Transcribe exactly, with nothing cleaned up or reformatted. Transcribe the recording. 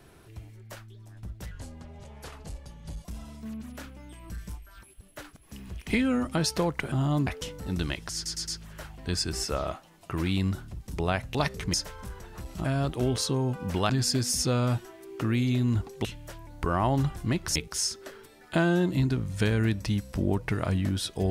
Here I start to add black in the mix. This is uh, green, black, black mix. I add also black. This is uh, green, black, brown mix. mix. And in the very deep water I use all